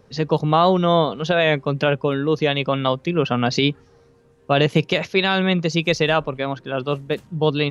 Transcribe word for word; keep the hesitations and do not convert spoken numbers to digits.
ese Kog'Maw no, no se va a encontrar con Lucian ni con Nautilus. Aún así, parece que finalmente sí que será, porque vemos que las dos botlane